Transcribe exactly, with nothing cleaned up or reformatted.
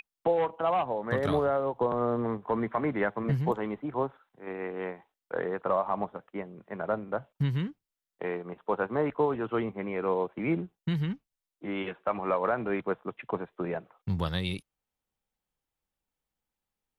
Por trabajo, me Por he trabajo. mudado con, con mi familia, con mi uh-huh. esposa y mis hijos. Eh, eh, trabajamos aquí en, en Aranda. Uh-huh. eh, mi esposa es médico, yo soy ingeniero civil. Uh-huh. Y estamos laborando y pues los chicos estudiando. Bueno, y